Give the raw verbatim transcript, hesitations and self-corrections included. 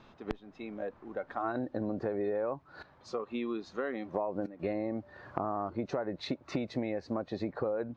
division team at Huracan in Montevideo. So he was very involved in the game. Uh, he tried to teach me as much as he could.